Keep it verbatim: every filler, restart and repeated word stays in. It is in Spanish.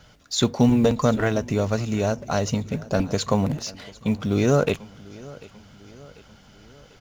Sucumben con relativa facilidad a desinfectantes comunes, incluido el